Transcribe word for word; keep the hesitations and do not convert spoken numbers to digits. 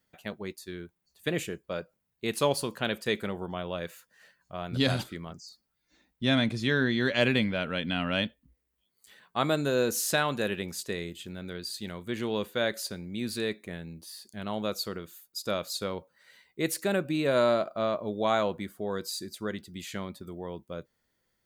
I can't wait to, to finish it, but it's also kind of taken over my life uh, in the yeah. past few months. Yeah, man, because you're you're editing that right now, right? I'm in the sound editing stage, and then there's, you know, visual effects and music and and all that sort of stuff. So it's gonna be a, a a while before it's it's ready to be shown to the world, but